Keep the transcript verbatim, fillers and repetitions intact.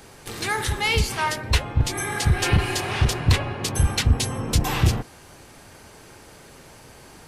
Burgemeester!